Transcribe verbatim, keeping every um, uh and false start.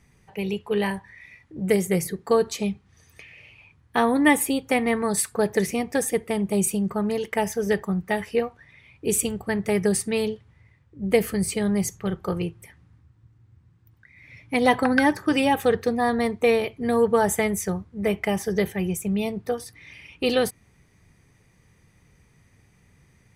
película desde su coche. Aún así tenemos cuatrocientos setenta y cinco mil casos de contagio y cincuenta y dos mil defunciones por COVID. En la comunidad judía afortunadamente no hubo ascenso de casos de fallecimientos y los